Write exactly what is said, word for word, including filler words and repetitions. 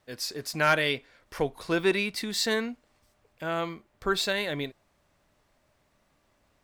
It's it's not a proclivity to sin, um, per se. I mean,